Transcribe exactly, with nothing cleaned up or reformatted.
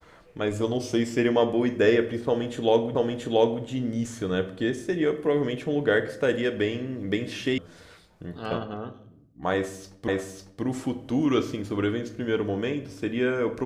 Mas eu não sei se seria uma boa ideia, principalmente logo, principalmente logo de início, né? Porque seria provavelmente um lugar que estaria bem, bem cheio. Então, Aham. mas, mas pro futuro, assim, sobreviventes de primeiro momento, seria eu